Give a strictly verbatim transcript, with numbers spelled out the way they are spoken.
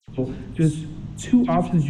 There's two options.